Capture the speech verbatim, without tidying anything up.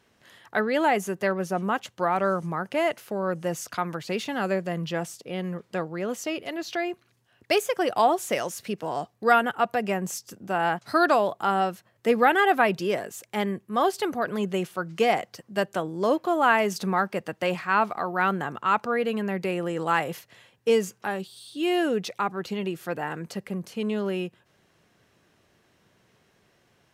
I realized that there was a much broader market for this conversation other than just in the real estate industry. Basically, all salespeople run up against the hurdle of they run out of ideas. And most importantly, they forget that the localized market that they have around them operating in their daily life is a huge opportunity for them to continually